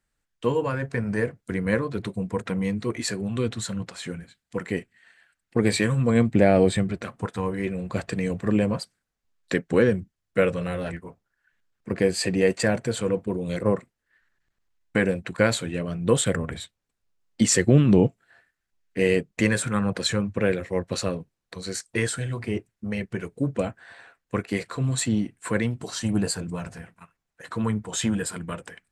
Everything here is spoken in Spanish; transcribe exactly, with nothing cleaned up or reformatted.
Todo va a depender, primero, de tu comportamiento y segundo, de tus anotaciones. ¿Por qué? Porque si eres un buen empleado, siempre te has portado bien, nunca has tenido problemas, te pueden perdonar algo, porque sería echarte solo por un error. Pero en tu caso ya van dos errores. Y segundo, eh, tienes una anotación por el error pasado. Entonces, eso es lo que me preocupa, porque es como si fuera imposible salvarte, hermano. Es como imposible salvarte.